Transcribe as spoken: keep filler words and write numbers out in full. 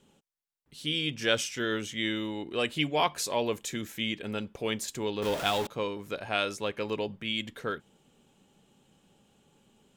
he gestures you, like, he walks all of two feet and then points to a little alcove that has, like, a little bead curtain.